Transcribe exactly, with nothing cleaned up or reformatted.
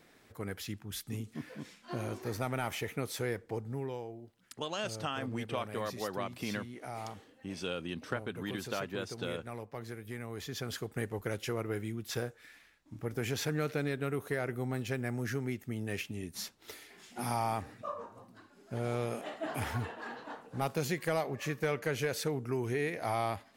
jako nepřípustný. To znamená všechno, co je pod nulou. Well, last time we talked to our boy Rob Keener. He's uh, the intrepid Reader's Digest. Uh, jednalo pak s rodinou, jestli jsem schopný pokračovat ve výuce, protože jsem měl ten jednoduchý argument, že nemůžu mít míň než nic. A uh, na to říkala učitelka, že jsou dluhy a